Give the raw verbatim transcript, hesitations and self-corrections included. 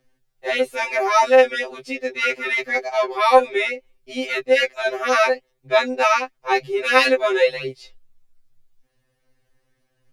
एहि संग्रहालय में उचित देखरेखक अभाव में ई एतेक अन्हार, गंदा आ घिनायल बनल अछि।